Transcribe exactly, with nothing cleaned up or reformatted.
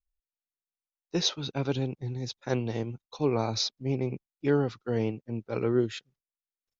This was evident in his pen name, Kolas, meaning "ear of grain" in Belarusian.